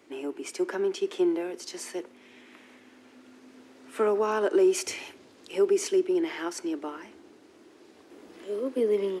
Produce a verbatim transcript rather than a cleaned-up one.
He'll be still coming to your kinder. It's just that, for a while at least, he'll be sleeping in a house nearby. He'll be living